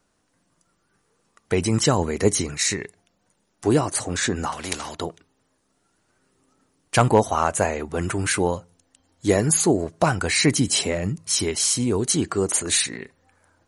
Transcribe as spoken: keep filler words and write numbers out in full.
北京教委的警示：不要从事脑力劳动。张国华在文中说，严肃半个世纪前写《西游记》歌词时，